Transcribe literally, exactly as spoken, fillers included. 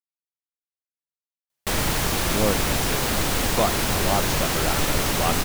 More expensive, but a lot of stuff around us. Lots